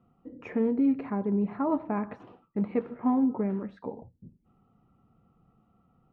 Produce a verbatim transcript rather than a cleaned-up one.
Trinity Academy Halifax and Hipperholme Grammar School.